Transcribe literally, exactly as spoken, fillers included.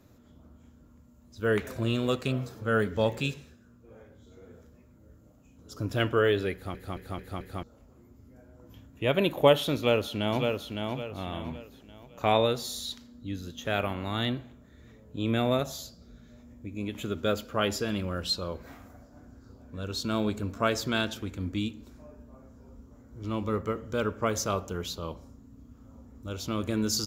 It's very clean looking, very bulky. As contemporary as they come, come, come, come, come. If you have any questions, let us know. Let us know. Let us know. Um, let us know. Call us. Use the chat online. Email us. We can get you the best price anywhere. So let us know. We can price match. We can beat. There's no better better price out there. So let us know. Again, this is